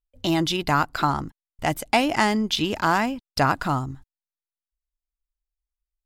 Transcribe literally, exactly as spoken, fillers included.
Angie dot com. That's A N G I dot com.